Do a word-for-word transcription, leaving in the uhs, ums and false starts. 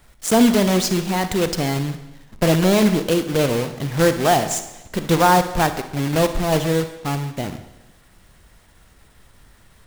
Some dinners he had to attend, but a man who ate little and heard less could derive practically no pleasure from them.